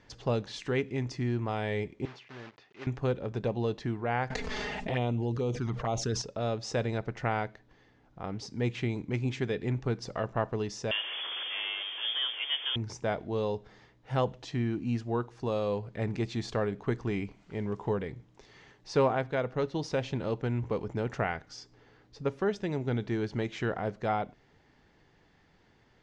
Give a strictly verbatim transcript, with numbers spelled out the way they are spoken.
plug straight into my instrument input of the double oh two rack, and we'll go through the process of setting up a track, um, making, making sure that inputs are properly set, things that will help to ease workflow and get you started quickly in recording. So I've got a Pro Tools session open but with no tracks. So the first thing I'm going to do is make sure I've got